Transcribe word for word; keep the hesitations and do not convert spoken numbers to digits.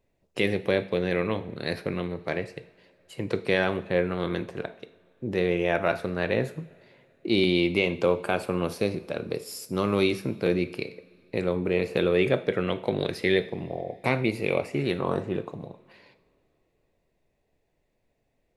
qué se puede poner o no. Eso no me parece. Siento que la mujer normalmente la que debería razonar eso. Y de, en todo caso, no sé si tal vez no lo hizo, entonces di que el hombre se lo diga, pero no como decirle como cámbiese o así, sino decirle como